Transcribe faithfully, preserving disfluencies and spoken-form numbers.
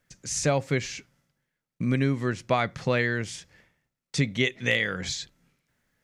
selfish maneuvers by players to get theirs.